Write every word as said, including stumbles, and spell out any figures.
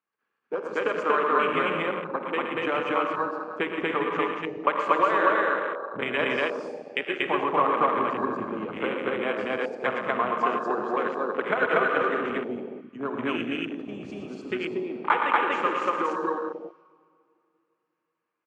That's a step start bringing him, making adjustments, taking coaching, like Slayer. I mean, that's, at this point, we're talking about the thing, that's, that's, that's kind of mindset for Slayer. The kind of coach is going to be, you know, we need pieces, team. I think there's some, some real